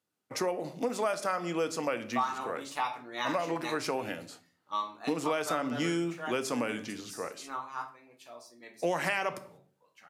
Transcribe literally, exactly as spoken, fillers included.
Trouble. When was the last time you led somebody to Jesus Final Christ? Recap and reaction. I'm not looking for a show of hands. Um, when was the last time you led somebody to Jesus Christ? You know, happening with Chelsea, maybe. Or had a